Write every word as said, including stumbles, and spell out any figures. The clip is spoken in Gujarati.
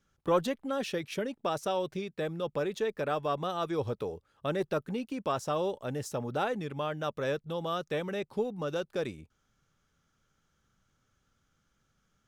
પ્રોજેક્ટના શૈક્ષણિક પાસાઓથી તેમનો પરિચય કરાવવામાં આવ્યો હતો અને તકનીકી પાસાઓ અને સમુદાય નિર્માણના પ્રયત્નોમાં તેમણે ખૂબ મદદ કરી.